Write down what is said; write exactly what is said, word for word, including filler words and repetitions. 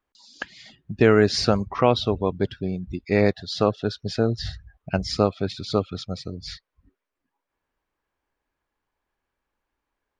There is some crossover between the air-to-surface missiles and surface-to-surface missiles.